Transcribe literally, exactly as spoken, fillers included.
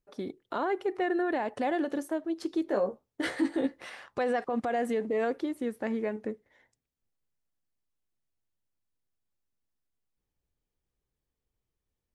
Aquí. ¡Ay, qué ternura! Claro, el otro está muy chiquito. Pues a comparación de Doki, sí está gigante.